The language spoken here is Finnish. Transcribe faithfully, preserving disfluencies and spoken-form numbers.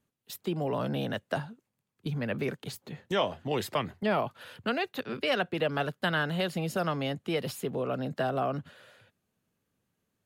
stimuloi niin, että ihminen virkistyy. Joo, muistan. Joo. No nyt vielä pidemmälle tänään Helsingin Sanomien tiedesivuilla, niin täällä on